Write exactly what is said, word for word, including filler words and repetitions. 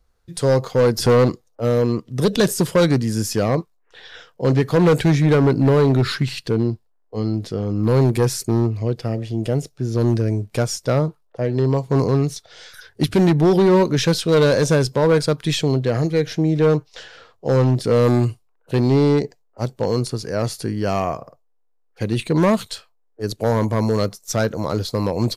Talk heute. Ähm, drittletzte Folge dieses Jahr. Und wir kommen natürlich wieder mit neuen Geschichten und äh, neuen Gästen. Heute habe ich einen ganz besonderen Gast da, Teilnehmer von uns. Ich bin Liborio, Geschäftsführer der S A S Bauwerksabdichtung und der Handwerksschmiede. Und ähm, René hat bei uns das erste Jahr fertig gemacht. Jetzt brauchen wir ein paar Monate Zeit, um alles nochmal